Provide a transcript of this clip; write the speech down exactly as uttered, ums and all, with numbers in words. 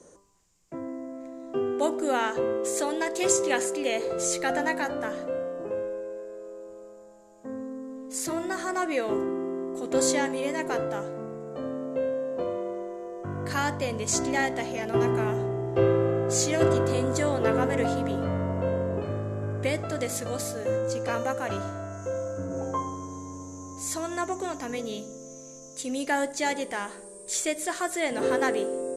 僕はそんな景色が好きで仕方なかった。そんな花火を今年は見れなかった。カーテンで仕切られた部屋の中、白き天井を眺める日々、ベッドで過ごす時間ばかり。そんな僕のために君が打ち上げた季節外れの花火、